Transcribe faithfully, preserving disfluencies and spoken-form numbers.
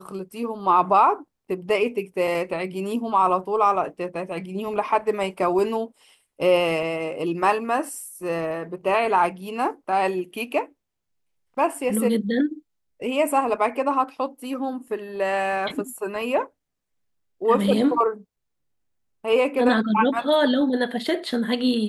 تخلطيهم مع بعض، تبدأي تك- تعجنيهم على طول، على ت- تعجنيهم لحد ما يكونوا آه، الملمس آه، بتاع العجينة بتاع الكيكة. بس يا حلو ست، جدا. هي سهلة. بعد كده هتحطيهم في ال- في الصينية وفي تمام. الفرن. هي كده انا انت عملت. هجربها، لو ما نفشتش انا هاجي